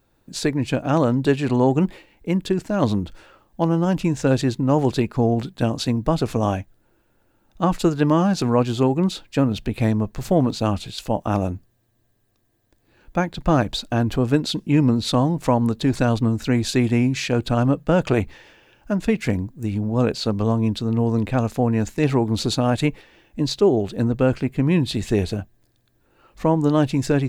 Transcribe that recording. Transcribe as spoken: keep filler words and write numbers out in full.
Signature Allen digital organ in two thousand on a nineteen thirties novelty called Dancing Butterfly. After the demise of Rogers organs, Jonas became a performance artist for Allen. Back to pipes and to a Vincent Newman song from the two thousand three C D Showtime at Berkeley, and featuring the Wurlitzer belonging to the Northern California Theatre Organ Society, installed in the Berkeley Community Theatre. From the nineteen thirty-three